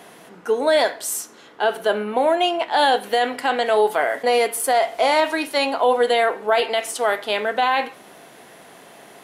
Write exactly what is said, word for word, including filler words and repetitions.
glimpse of the morning of them coming over. They had set everything over there right next to our camera bag.